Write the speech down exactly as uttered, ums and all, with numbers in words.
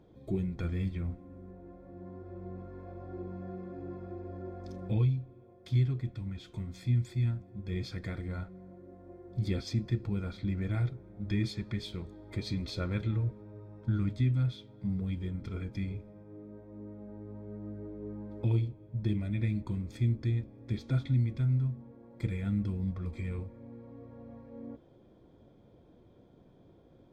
cuenta de ello. Hoy quiero que tomes conciencia de esa carga y así te puedas liberar de ese peso que sin saberlo lo llevas muy dentro de ti. Hoy, de manera inconsciente, te estás limitando creando un bloqueo.